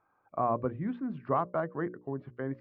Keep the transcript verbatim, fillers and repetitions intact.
Uh, but Houston's dropback rate, according to Fantasy